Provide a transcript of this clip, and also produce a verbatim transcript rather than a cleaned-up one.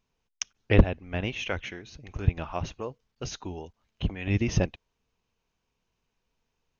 It had many structures including a hospital, a school, community centers,